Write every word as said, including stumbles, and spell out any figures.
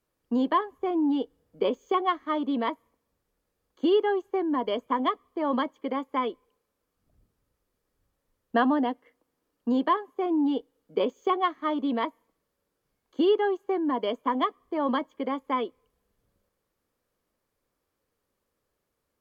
にばん線に列車が入ります。黄色い線まで下がってお待ちください。まもなくにばん線に列車が入ります。黄色い線まで下がってお待ちください。